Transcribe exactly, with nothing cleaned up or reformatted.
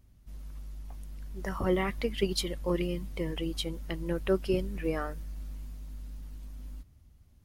The Holarctic region, Oriental region and Notogaean realm.